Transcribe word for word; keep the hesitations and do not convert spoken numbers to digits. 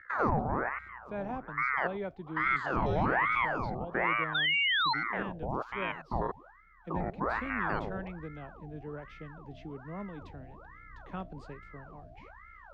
If that happens, all you have to do is pull the truss all the way down to the end of the threads, and then continue turning the nut in the direction that you would normally turn it to compensate for an arch.